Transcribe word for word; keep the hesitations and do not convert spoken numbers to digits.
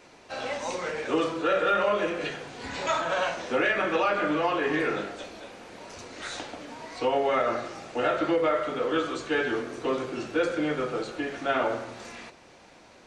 Yes. Those, they're, they're only, the rain and the lightning was only here. So uh, we have to go back to the original schedule because it is destiny that I speak now.